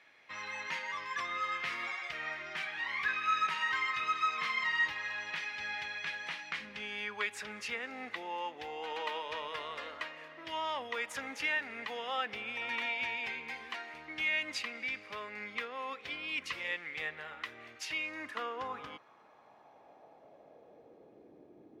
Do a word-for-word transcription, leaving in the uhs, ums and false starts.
你未曾见过我，我未曾见过你，年轻的朋友一见面啊，情投意